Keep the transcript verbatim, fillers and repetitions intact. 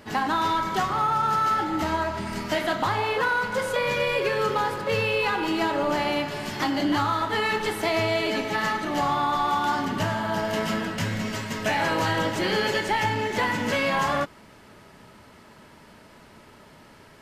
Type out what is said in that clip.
Cannot yonder, there's a byline to say you must be on the other way, and another to say you can't wander. Farewell to the tent and the